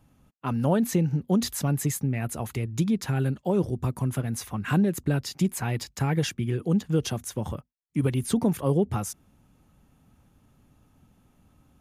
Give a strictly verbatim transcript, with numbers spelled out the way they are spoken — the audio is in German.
Am neunzehnten und zwanzigsten März auf der digitalen Europakonferenz von Handelsblatt, Die Zeit, Tagesspiegel und Wirtschaftswoche. Über die Zukunft Europas.